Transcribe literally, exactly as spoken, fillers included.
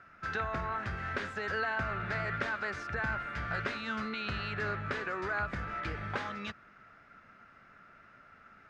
Door, is it love, red velvet stuff, or do you need a bit of rough? Get on your